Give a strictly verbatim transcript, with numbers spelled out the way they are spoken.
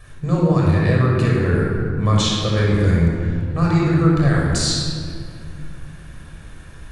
No one had ever given her much of anything, not even her parents.